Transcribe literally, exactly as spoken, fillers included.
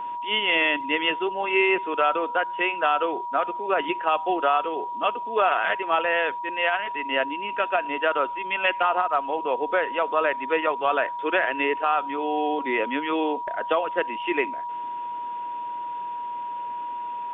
ပြီးရင်နေမြေစိုးမိုးရေးဆိုတာတို့တတ်ချင်းတာတို့နောက်တစ်ခုကရိခါပို့တာတို့နောက်တစ်ခုကအဲ့ဒီမှာလဲတင်နေရတဲ့တင်နေရနီးနီးကပ်ကပ်နေကြတော့စီမင်းလဲတားထားတာမဟုတ်တော့ဟိုဘက်ရောက်သွားလိုက်ဒီဘက်ရောက်သွားလိုက်ဆိုတဲ့အနေအထားမျိုးတွေအမျိုးမျိုးအကြောင်းအချက်တွေရှိလိမ့်မယ်